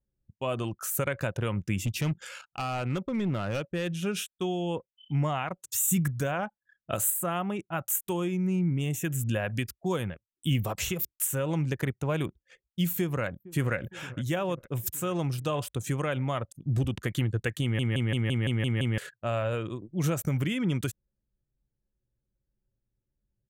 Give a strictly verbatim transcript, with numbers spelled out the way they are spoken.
падал к сорока трём тысячам. А напоминаю, опять же, что март всегда самый отстойный месяц для биткоина. И вообще в целом для криптовалют. И февраль, февраль. Я вот в целом ждал, что февраль-март будут какими-то такими ими, ими, ими, ими, ими, ими, а, ужасным временем. То есть